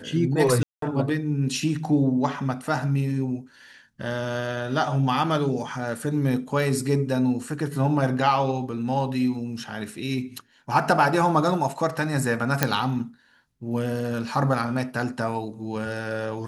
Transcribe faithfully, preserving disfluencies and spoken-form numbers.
شيكو الميكس ما هشام. بين شيكو واحمد فهمي و... آه لا هم عملوا ح- فيلم كويس جدا، وفكرة ان هم يرجعوا بالماضي ومش عارف ايه. وحتى بعديها هم جالهم افكار تانية زي بنات العم والحرب العالمية التالتة و...